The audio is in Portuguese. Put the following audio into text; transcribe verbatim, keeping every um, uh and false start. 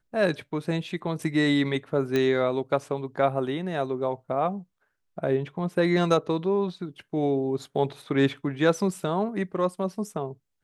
É, tipo, se a gente conseguir aí meio que fazer a locação do carro ali, né? Alugar o carro, aí a gente consegue andar todos, tipo, os pontos turísticos de Assunção e próximo a Assunção.